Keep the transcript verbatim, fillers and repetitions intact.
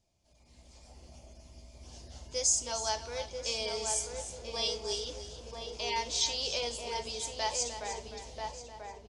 This snow leopard is Laylee, and she is Libby's best friend.